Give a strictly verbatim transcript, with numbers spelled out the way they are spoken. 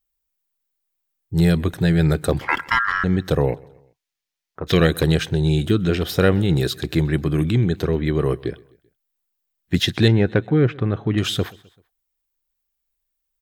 Необыкновенно комфортное метро, которое, конечно, не идет даже в сравнение с каким-либо другим метро в Европе. Впечатление такое, что находишься в